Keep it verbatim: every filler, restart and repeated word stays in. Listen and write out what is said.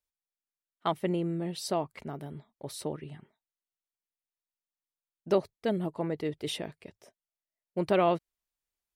Han förnimmer saknaden och sorgen. Dottern har kommit ut i köket. Hon tar av